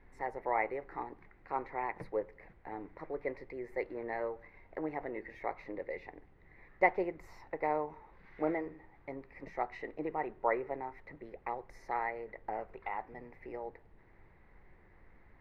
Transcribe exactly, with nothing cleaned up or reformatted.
has a variety of con contracts with um, public entities that you know, and we have a new construction division. Decades ago, women in construction, anybody brave enough to be outside of the admin field,